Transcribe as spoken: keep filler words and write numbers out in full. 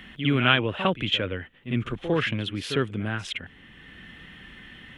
You and I will help each other in proportion as we serve the Master.